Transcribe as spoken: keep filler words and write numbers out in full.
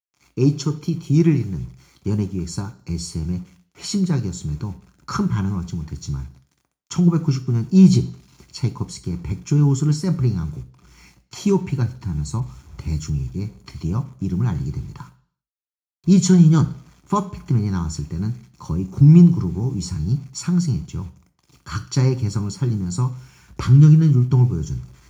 에이치 오 티 D를 잇는 연예기획사 에스엠의 핵심작이었음에도 큰 반응을 얻지 못했지만 천구백구십구 년 이 집 차이콥스키의 백조의 호수를 샘플링한 곡 티 오 피가 히트하면서 대중에게 드디어 이름을 알리게 됩니다. 이천이 년 퍼펙트맨이 나왔을 때는 거의 국민 그룹으로 위상이 상승했죠. 각자의 개성을 살리면서 박력 있는 율동을 보여준